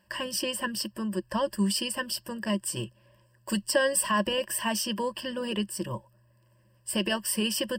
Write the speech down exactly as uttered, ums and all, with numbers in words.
한 시 삼십 분부터 두 시 삼십 분까지 구천사백사십오 킬로헤르츠로 새벽 세 시부터